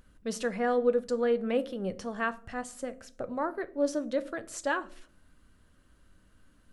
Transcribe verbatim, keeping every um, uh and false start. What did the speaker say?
Mister Hale would have delayed making it till half past six, but Margaret was of different stuff.